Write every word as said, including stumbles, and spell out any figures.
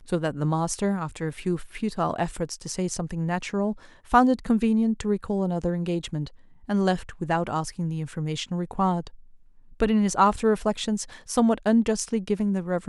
so that the master, after a few futile efforts to say something natural, found it convenient to recall another engagement, and left without asking the information required. But in his after-reflections, somewhat unjustly giving the Reverend